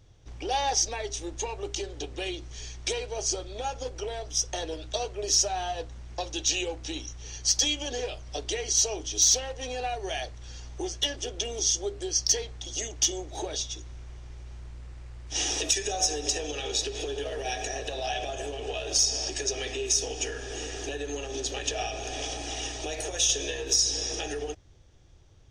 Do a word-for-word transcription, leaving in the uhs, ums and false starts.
Last night's Republican debate gave us another glimpse at an ugly side of the G O P. Stephen Hill, a gay soldier serving in Iraq, was introduced with this taped YouTube question. In two thousand ten, when I was deployed to Iraq, I had to lie about who I was because I'm a gay soldier, and I didn't want to lose my job. My question is, under one